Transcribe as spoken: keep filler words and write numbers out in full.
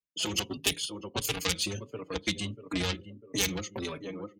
segons el context, segons el pot fer referència, pidgin, crioll, llengües o dialectes.